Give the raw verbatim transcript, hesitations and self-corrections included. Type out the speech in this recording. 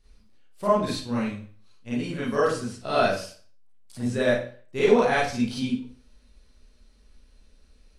from the spring, and even versus us, is that they will actually keep